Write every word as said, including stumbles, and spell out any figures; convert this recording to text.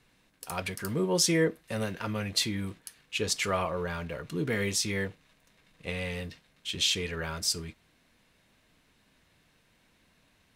object removals here, and then I'm going to just draw around our blueberries here and just shade around so we